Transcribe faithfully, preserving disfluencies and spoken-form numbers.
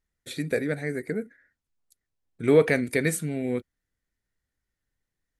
عشرين تقريبا، حاجه زي كده. اللي هو كان كان اسمه